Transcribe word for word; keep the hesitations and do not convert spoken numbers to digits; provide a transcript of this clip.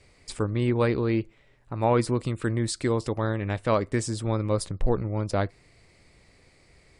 for me lately. I'm always looking for new skills to learn, and I felt like this is one of the most important ones I